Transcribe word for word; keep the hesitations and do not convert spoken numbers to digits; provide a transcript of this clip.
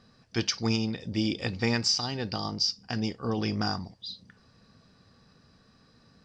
between the advanced cynodonts and the early mammals.